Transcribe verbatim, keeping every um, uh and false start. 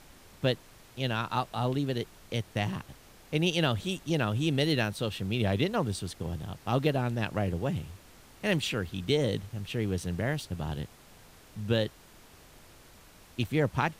But, you know, I'll, I'll leave it at, at that. And, he, you know, he, you know, he admitted on social media, I didn't know this was going up. I'll get on that right away. And I'm sure he did. I'm sure he was embarrassed about it. But if you're a podcast